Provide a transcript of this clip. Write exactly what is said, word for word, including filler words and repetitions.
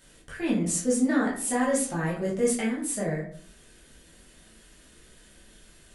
Prince was not satisfied with this answer.